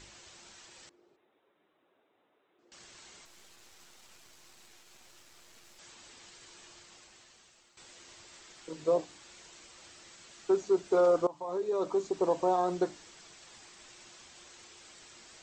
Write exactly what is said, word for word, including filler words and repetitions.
بالظبط. قصة الرفاهية قصة الرفاهية عندك